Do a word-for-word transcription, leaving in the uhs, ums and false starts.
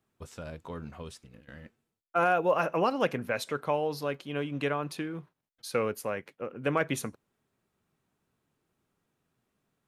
with uh, Gordon hosting it, right? Uh, well, a lot of like investor calls, like, you know, you can get onto. So it's like uh, there might be some